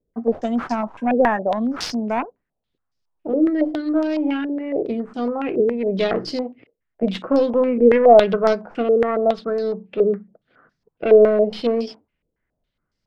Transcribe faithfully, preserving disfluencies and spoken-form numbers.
Bu senin şansına geldi. Onun dışında? Onun dışında, yani, insanlar iyi gibi. Gerçi gıcık olduğum biri vardı. Bak, sana onu anlatmayı unuttum. Eee, şey